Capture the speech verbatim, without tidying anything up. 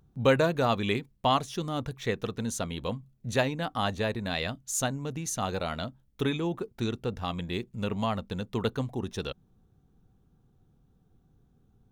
ബഡഗാവിലെ പാർശ്വനാഥ ക്ഷേത്രത്തിന് സമീപം ജൈന ആചാര്യനായ സൻമതി സാഗറാണ് ത്രിലോക് തീർത്ഥ ധാമിന്റെ നിർമ്മാണത്തിന് തുടക്കം കുറിച്ചത്.